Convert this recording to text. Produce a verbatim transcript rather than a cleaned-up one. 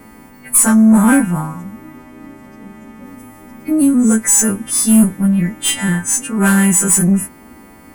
It's a marvel. And you look so cute when your chest rises and